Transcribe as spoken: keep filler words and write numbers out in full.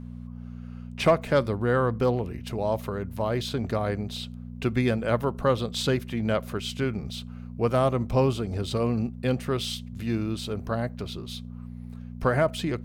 Chuck had the rare ability to offer advice and guidance, to be an ever-present safety net for students without imposing his own interests, views, and practices. Perhaps he